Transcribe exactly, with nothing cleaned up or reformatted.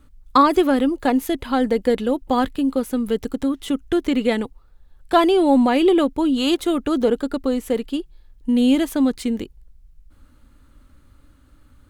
ఆదివారం concert hall దగ్గర్లో parking కోసం వెతుకుతూ చుట్టూ తిరిగాను, కానీ ఓ మైలు లోపు ఏ చోటూ దొరకకపోయేసరికి నీరసమొచ్చింది.